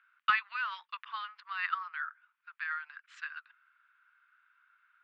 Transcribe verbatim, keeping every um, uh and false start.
I will, upon my honor, the baronet said.